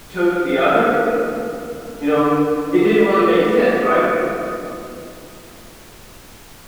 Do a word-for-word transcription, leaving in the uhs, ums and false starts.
took the other, you know, it didn't really make sense, right?